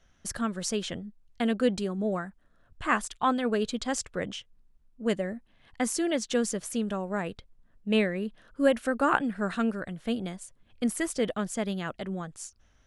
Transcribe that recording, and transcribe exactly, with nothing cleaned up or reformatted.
This conversation, and a good deal more, passed on their way to Testbridge, whither, as soon as Joseph seemed all right, Mary, who had forgotten her hunger and faintness, insisted on setting out at once.